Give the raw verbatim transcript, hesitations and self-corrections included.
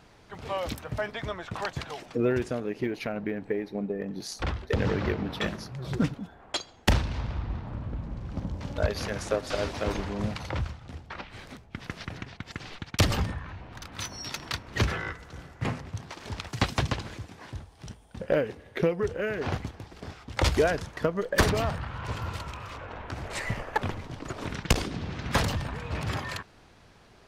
Confirmed. Defending them is critical. It literally sounds like he was trying to be in phase one day and just they never give him a chance. Nah, he's just gonna stop sabotaging the Hey, cover A. Guys, cover A box.